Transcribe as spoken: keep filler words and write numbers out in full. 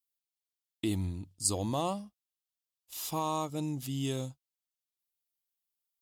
Im Sommer fahren wir